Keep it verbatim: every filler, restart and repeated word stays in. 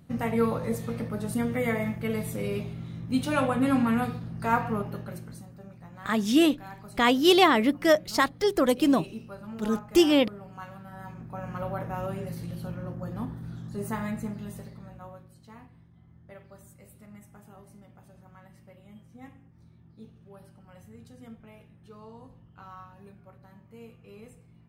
comentario es porque pues yo siempre ya ven que les he dicho lo bueno y lo malo de cada producto que les presento en mi canal. Aye, കയ്യിലെ അഴുക്ക് ഷർട്ടിൽ തുടയ്ക്കുന്നു. വൃത്തികേട്. Con lo malo guardado y decirles solo lo bueno. Ustedes saben, siempre les he recomendado Bodychat, pero pues este mes pasado sí me pasó esa mala experiencia. Y pues como les he dicho siempre, yo uh, lo importante es